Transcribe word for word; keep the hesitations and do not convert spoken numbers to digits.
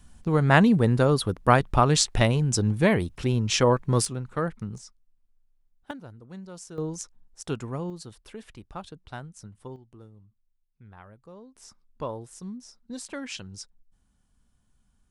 There were many windows with bright polished panes and very clean short muslin curtains. And on the windowsills stood rows of thrifty potted plants in full bloom. Marigolds, balsams, nasturtiums.